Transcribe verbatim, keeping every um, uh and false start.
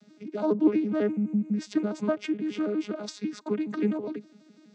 Alebo iné, vy ste naznačili, že, že asi skôr inklinovali.